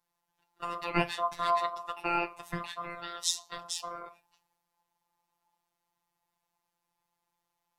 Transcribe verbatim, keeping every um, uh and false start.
Non-directional tangent to the curve of the function mass answer.